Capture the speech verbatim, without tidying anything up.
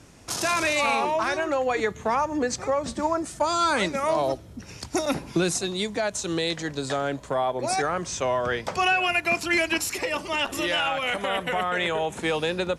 Tommy! Oh, I don't know what your problem is. Crow's doing fine. I know. Oh. Listen, you've got some major design problems what? here. I'm sorry. But I want to go three hundred scale miles an yeah, hour. Yeah, come on, Barney Oldfield, into the